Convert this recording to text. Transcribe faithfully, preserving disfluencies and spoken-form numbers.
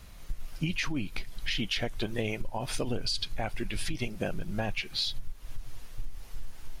Each week, she checked a name off the list after defeating them in matches.